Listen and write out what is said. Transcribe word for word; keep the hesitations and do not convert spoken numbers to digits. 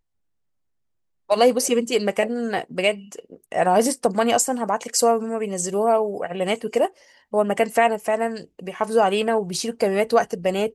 والله بصي يا بنتي، المكان بجد انا عايزه تطمني، اصلا هبعت لك صور هما بينزلوها واعلانات وكده. هو المكان فعلا فعلا بيحافظوا علينا وبيشيلوا الكمامات وقت البنات.